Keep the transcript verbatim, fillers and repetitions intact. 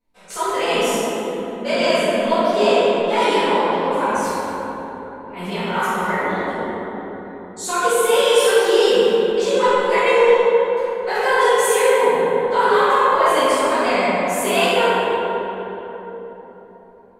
São três? Beleza, bloqueei. E aí, agora? O que que eu faço? Aí vem a próxima pergunta. Só que sem isso aqui, a gente não vai pra lugar nenhum. Vai ficar andando em círculo. Então anota uma coisa aí no seu caderno. Senta.